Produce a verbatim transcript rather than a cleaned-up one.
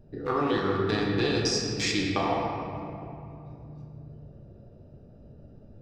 Earlier than this, she thought.